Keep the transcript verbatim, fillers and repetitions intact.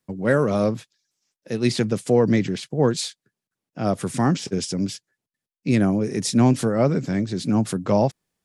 aware of, at least of the four major sports uh, for farm systems. You know, it's known for other things. It's known for golf.